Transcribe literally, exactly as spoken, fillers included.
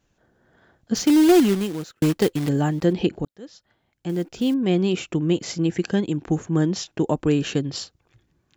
A similar unit was created in the London headquarters and the team managed to make significant improvements to operations